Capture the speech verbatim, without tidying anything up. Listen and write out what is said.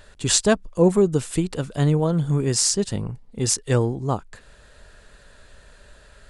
To step over the feet of anyone who is sitting is ill luck.